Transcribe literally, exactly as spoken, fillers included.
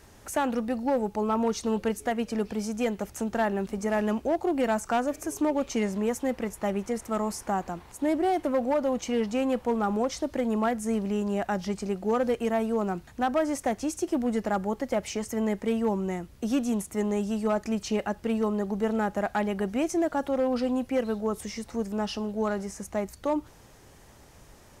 Александру Беглову, полномочному представителю президента в Центральном федеральном округе, рассказовцы смогут через местное представительство Росстата. С ноября этого года учреждение полномочно принимать заявления от жителей города и района. На базе статистики будет работать общественная приемная. Единственное ее отличие от приемной губернатора Олега Бетина, которая уже не первый год существует в нашем городе, состоит в том,